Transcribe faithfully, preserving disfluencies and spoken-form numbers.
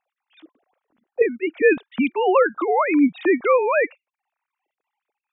And because people are going to go like,